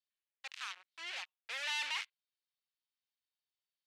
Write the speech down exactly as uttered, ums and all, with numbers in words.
สถานที่เหรอโรงแรมไหม